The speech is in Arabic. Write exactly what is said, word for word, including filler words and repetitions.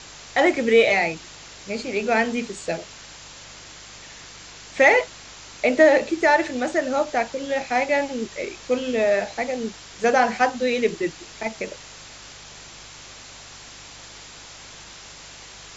انا كبرياء عادي. ماشي، الايجو عندي في السما. فانت اكيد تعرف المثل اللي هو بتاع كل حاجه، كل حاجه زاد عن حده يقلب ضده، حاجه كده.